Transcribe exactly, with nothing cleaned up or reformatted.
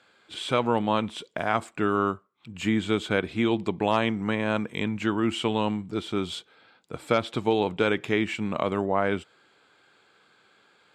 several months after Jesus had healed the blind man in Jerusalem. This is the Festival of Dedication, otherwise